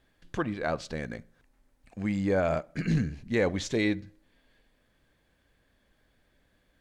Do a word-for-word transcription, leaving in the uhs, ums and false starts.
pretty outstanding. We, uh, yeah, we stayed